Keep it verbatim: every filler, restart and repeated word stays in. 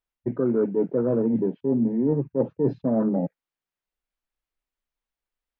L'école de cavalerie de Saumur portait son nom.